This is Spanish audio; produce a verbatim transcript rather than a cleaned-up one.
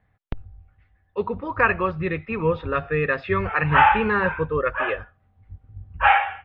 Ocupó cargos directivos la Federación Argentina de Fotografía.